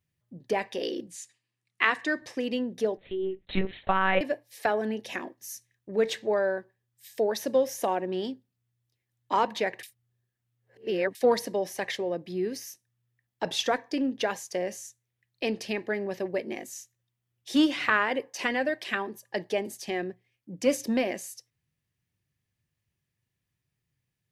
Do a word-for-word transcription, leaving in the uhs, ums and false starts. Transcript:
decades after pleading guilty to five felony counts, which were forcible sodomy, object forcible sexual abuse, obstructing justice, and tampering with a witness. He had ten other counts against him dismissed